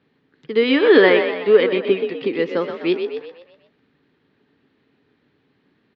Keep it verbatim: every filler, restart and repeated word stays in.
Do you like do anything to keep yourself fit?